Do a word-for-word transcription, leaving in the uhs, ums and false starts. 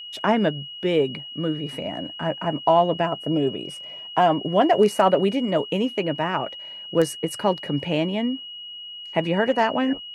I'm a big movie fan. I, I'm all about the movies. Um, one that we saw that we didn't know anything about was it's called Companion. Have you heard of that one?